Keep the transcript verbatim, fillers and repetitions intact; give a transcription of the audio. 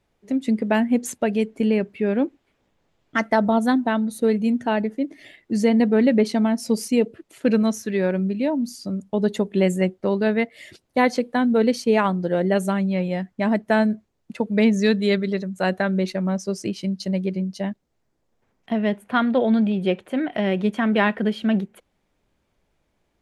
Çünkü ben hep spagettiyle yapıyorum. Hatta bazen ben bu söylediğin tarifin üzerine böyle beşamel sosu yapıp fırına sürüyorum, biliyor musun? O da çok lezzetli oluyor ve gerçekten böyle şeyi andırıyor, lazanyayı. Ya hatta çok benziyor diyebilirim zaten beşamel sosu işin içine girince. Evet, tam da onu diyecektim. Ee, geçen bir arkadaşıma gittim.